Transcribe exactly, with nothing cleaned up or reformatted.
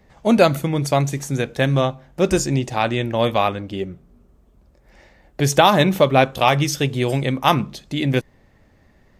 Und am fünfundzwanzigsten September wird es in Italien Neuwahlen geben. Bis dahin verbleibt Draghis Regierung im Amt. Die Investitionen